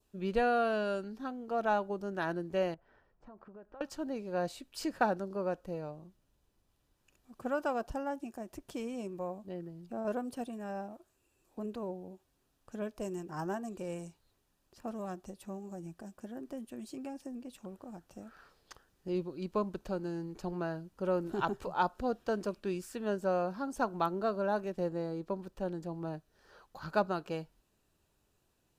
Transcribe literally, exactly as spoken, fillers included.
미련한 거라고는 아는데 참 그거 떨쳐내기가 쉽지가 않은 것 같아요. 그러다가 탈라니까 특히 뭐 네네. 여름철이나 온도 그럴 때는 안 하는 게 서로한테 좋은 거니까 그런 데는 좀 신경 쓰는 게 좋을 것 같아요. 이번- 이번부터는 정말 그런 아프, 아팠던 적도 있으면서 항상 망각을 하게 되네요. 이번부터는 정말 과감하게